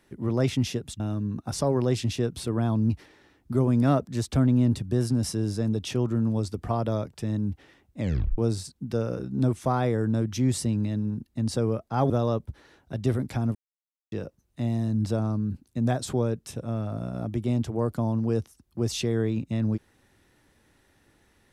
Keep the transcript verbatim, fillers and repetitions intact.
relationships. Um, I saw relationships around me growing up just turning into businesses, and the children was the product, and, and was the no fire, no juicing, and and so I developed a different kind of relationship, and um, and that's what uh, I began to work on with with Sherry, and we.